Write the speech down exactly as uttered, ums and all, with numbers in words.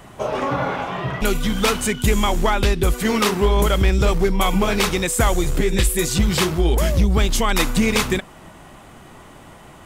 Know you love to give my wallet a funeral, but I'm in love with my money and it's always business as usual. You ain't trying to get it, then